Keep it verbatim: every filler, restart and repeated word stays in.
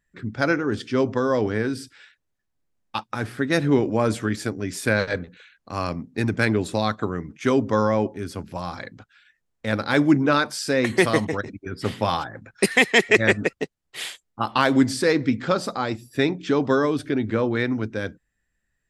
competitor as Joe Burrow is, I, I forget who it was recently said um, in the Bengals locker room, Joe Burrow is a vibe. And I would not say Tom Brady is a vibe. And I would say, because I think Joe Burrow is going to go in with that